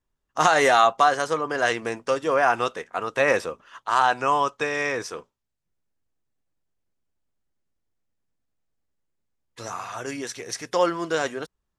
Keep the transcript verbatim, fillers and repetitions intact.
Ay, apa, esa solo me la inventó yo, eh, anote, anote eso. Anote eso. Claro, y es que, es que todo el mundo desayuna.